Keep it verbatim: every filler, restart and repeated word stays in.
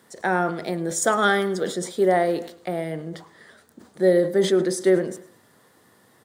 um, and the signs, which is headache, and the visual disturbance